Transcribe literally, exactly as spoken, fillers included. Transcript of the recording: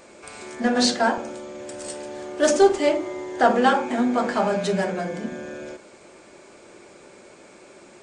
नमस्कार, प्रस्तुत है तबला एवं पखावज जुगलबंदी।